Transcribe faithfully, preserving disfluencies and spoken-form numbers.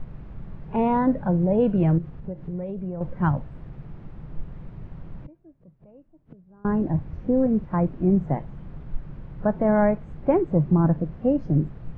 and a labium with labial palps. This is the basic design of chewing-type insects, but there are extensive modifications